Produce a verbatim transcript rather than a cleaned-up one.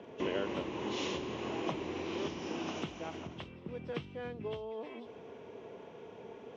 America. With the Django.